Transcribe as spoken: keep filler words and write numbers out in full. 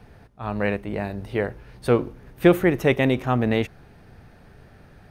um, right at the end here. So feel free to take any combination.